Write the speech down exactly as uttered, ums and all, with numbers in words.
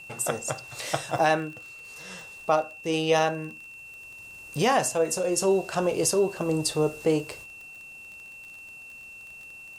exist. um, but the um, yeah, so it's it's all coming it's all coming to a big